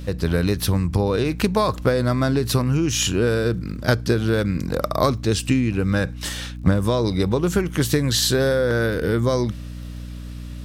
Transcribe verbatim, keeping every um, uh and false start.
etter litt sånn på, ikke bakbeina, men litt sånn hus uh, etter um, alt det styret med, med valget, både fylkestingsvalg uh,